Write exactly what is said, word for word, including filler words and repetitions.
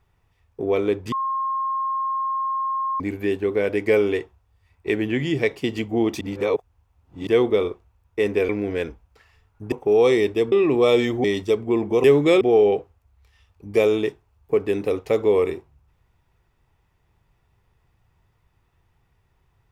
walla dirde jogade galle e be jogi hakkeji goti dida dewgal e der mumen ko e debal wawi hu e jabgol gor dewgal bo galle ko dental tagore